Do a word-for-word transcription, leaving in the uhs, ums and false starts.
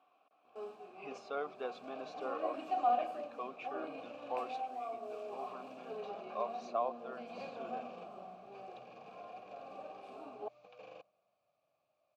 He served as Minister of Agriculture and Forestry in the government of Southern Sudan.